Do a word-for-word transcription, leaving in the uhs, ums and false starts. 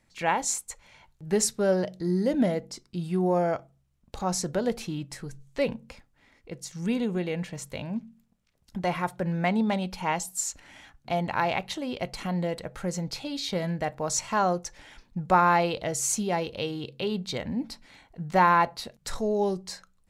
stressed, this will limit your possibility to think. It's really, really interesting. There have been many, many tests, and I actually attended a presentation that was held by a C I A agent that told